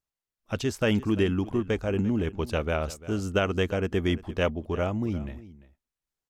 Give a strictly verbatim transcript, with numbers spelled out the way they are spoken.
Acesta include lucruri pe care nu le poți avea astăzi, dar de care te vei putea bucura mâine.